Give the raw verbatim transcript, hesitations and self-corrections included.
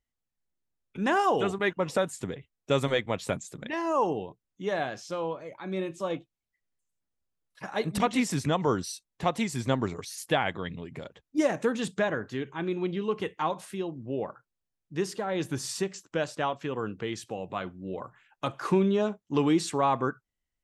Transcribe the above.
No. Doesn't make much sense to me. Doesn't make much sense to me. No. Yeah. So, I mean, it's like. I, Tatis's just, numbers, Tatis's numbers are staggeringly good. Yeah, they're just better, dude. I mean, when you look at outfield WAR, this guy is the sixth best outfielder in baseball by WAR. Acuna, Luis Robert,